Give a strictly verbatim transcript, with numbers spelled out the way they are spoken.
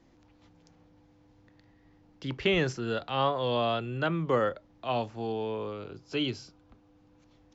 Depends on a number of these.